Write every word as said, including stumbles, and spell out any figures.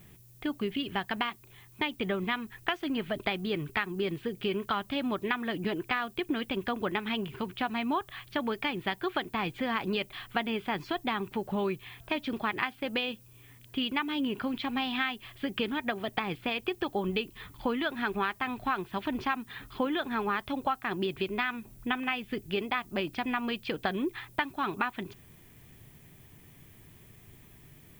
Thưa quý vị và các bạn, ngay từ đầu năm, các doanh nghiệp vận tải biển, cảng biển dự kiến có thêm một năm lợi nhuận cao tiếp nối thành công của năm hai nghìn không trăm hai mươi mốt trong bối cảnh giá cước vận tải chưa hạ nhiệt và nền sản xuất đang phục hồi. Theo chứng khoán a xê bê, thì năm hai nghìn không trăm hai mươi hai dự kiến hoạt động vận tải sẽ tiếp tục ổn định, khối lượng hàng hóa tăng khoảng sáu phần trăm, khối lượng hàng hóa thông qua cảng biển Việt Nam năm nay dự kiến đạt bảy trăm năm mươi triệu tấn, tăng khoảng ba phần trăm.